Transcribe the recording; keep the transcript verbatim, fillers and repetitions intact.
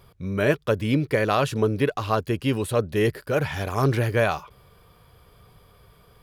میں قدیم کیلاش مندر احاطے کی وسعت دیکھ کر حیران رہ گیا!